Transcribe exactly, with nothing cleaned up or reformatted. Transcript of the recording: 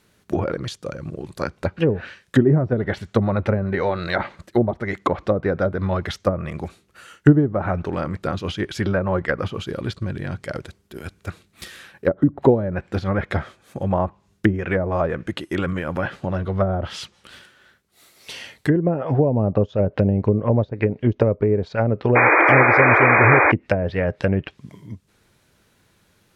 puhelimista ja muuta. Että kyllä ihan selkeästi tuommoinen trendi on ja omastakin kohtaa tietää, että emme oikeastaan niin kuin hyvin vähän tulee mitään sosia- silleen oikeata sosiaalista mediaa käytettyä. Että, ja koen, että se on ehkä omaa piiriä laajempikin ilmiö vai olenko väärässä? Kyllä mä huomaan tuossa, että niin kuin omassakin ystäväpiirissä aina tulee ainakin semmoisia niin kuin hetkittäisiä, että nyt